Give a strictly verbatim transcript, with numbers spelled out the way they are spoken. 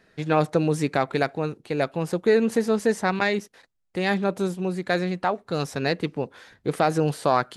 de nota musical que ele, alcan- que ele alcançou, porque eu não sei se você sabe, mas tem as notas musicais que a gente alcança, né? Tipo, eu fazer um sol aqui